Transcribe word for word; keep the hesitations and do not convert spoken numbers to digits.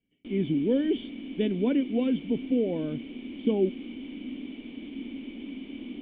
is worse than what it was before. So